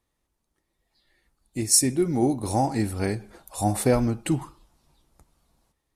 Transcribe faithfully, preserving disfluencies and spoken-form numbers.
Et ces deux mots grands et vrais renferment tout.